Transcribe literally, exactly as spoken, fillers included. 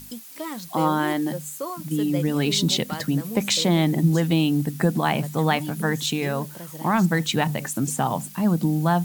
on the relationship between fiction and living the good life, the life of virtue, or on virtue ethics themselves. I would love